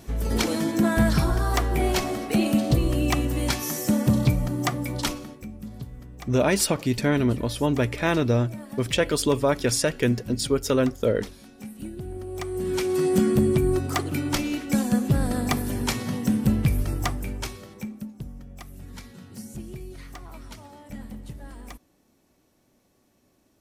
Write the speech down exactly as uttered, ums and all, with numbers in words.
The ice hockey tournament was won by Canada, with Czechoslovakia second and Switzerland third.